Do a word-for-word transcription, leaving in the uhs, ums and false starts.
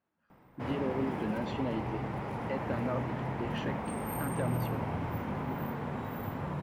Biélorusse de nationalité, est un arbitre d'échecs international.